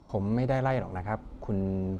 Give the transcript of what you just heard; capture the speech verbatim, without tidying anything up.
ผมไม่ได้ไล่หรอกนะครับคุณ